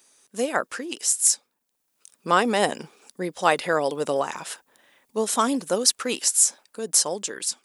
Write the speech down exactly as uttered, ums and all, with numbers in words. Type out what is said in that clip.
"They are priests." "My men," replied Harold with a laugh, "will find those priests good soldiers."